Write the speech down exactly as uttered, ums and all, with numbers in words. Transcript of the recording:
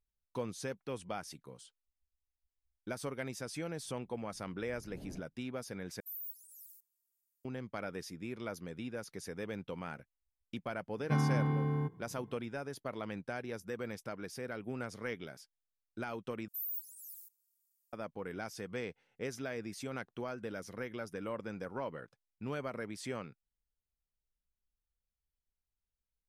Conceptos básicos. Las organizaciones son como asambleas legislativas en el sentido que se unen para decidir las medidas que se deben tomar, y para poder hacerlo, las autoridades parlamentarias deben establecer algunas reglas. La autoridad por el A C B es la edición actual de las reglas del orden de Robert. Nueva revisión.